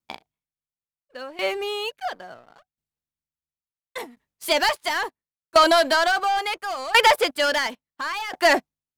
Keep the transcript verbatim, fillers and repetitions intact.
ドヘミ以下だわ。セバスチャン、この泥棒猫を追い出してちょうだい。早く。